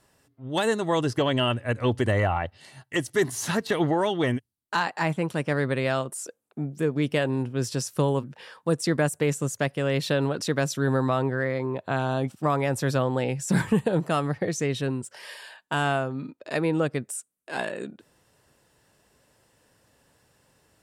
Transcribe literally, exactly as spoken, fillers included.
What in the world is going on at OpenAI? It's been such a whirlwind. I, I think like everybody else, the weekend was just full of what's your best baseless speculation, what's your best rumor mongering, uh, wrong answers only sort of conversations. Um, I mean, look, it's... Uh,